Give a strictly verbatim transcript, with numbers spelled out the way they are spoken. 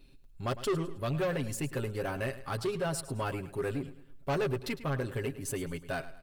மற்றொரு வங்காள இசைக்கலைஞரான அஜய் தாஸ் குமாரின் குரலில் பல வெற்றிப் பாடல்களை இசையமைத்தார்.